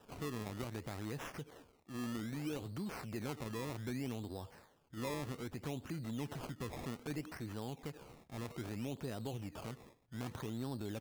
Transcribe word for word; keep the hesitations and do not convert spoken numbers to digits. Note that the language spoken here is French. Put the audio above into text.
creux dans la gare de Paris-Est, où une lueur douce des lampadaires baignait l'endroit. L'air était empli d'une anticipation électrisante, alors que j'ai monté à bord du train, m'imprégnant de